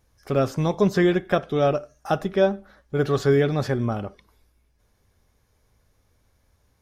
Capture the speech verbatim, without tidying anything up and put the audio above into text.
Tras no conseguir capturar Ática, retrocedieron hacia el mar.